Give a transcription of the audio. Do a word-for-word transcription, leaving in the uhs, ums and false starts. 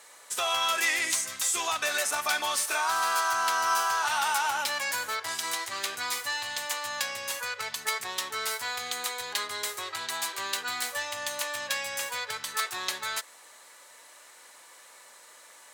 Stories, sua beleza vai mostrar.